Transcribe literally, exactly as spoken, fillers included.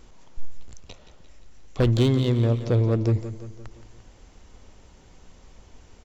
падение мертвой воды.